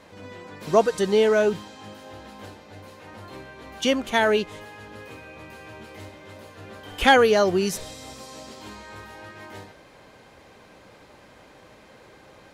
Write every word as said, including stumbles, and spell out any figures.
Robert De Niro, Jim Carrey, Cary Elwes,